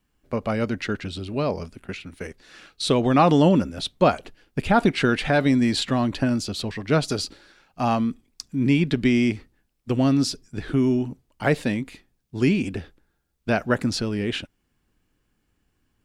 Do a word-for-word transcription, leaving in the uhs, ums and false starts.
but by other churches as well of the Christian faith. So we're not alone in this, but the Catholic Church, having these strong tenets of social justice, um, need to be the ones who, I think, lead that reconciliation.